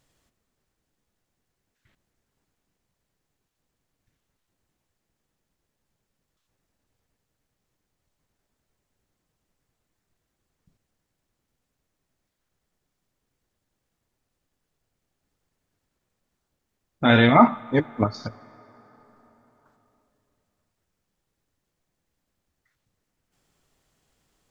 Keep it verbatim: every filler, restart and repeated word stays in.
अरे वाह, ये तो मस्त है।